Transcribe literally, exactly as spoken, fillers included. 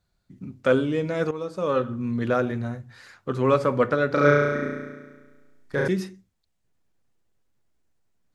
तल लेना है थोड़ा सा और मिला लेना है। और थोड़ा सा बटर अटर। क्या चीज़?